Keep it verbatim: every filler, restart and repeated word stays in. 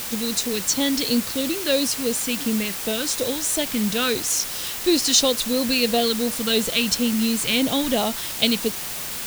eligible to attend, including those who are seeking their first or second dose. Booster shots will be available for those eighteen years and older, and if it's